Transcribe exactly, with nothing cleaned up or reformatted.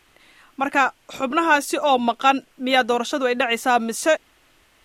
marka xubnahaasi oo maqan miyaa doorashadu ay dhacaysaa mise